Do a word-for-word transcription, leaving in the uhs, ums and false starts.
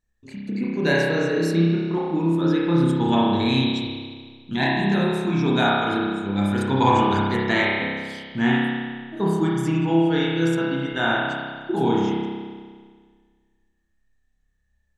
que, que pudesse fazer, eu sempre procuro fazer coisas, escovar o dente, né? Então eu fui jogar, por exemplo, jogar frescobol, jogar peteca, né? Eu fui desenvolvendo essa habilidade. E hoje